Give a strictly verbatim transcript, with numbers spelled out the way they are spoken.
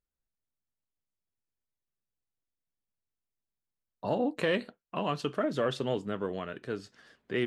Oh, okay. Oh, I'm surprised Arsenal's never won it because they